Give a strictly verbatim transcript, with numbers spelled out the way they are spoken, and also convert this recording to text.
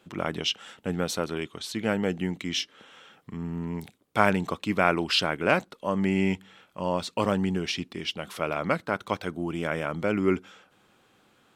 lágyas negyven százalékos cigánymedgyünk is, pálinka kiválóság lett, ami az aranyminősítésnek felel meg, tehát kategóriáján belül